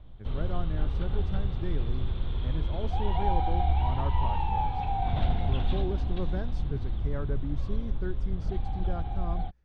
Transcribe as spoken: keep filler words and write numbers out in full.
It's read on air several times daily and is also available on our podcast. For a full list of events, visit K R W C thirteen sixty dot com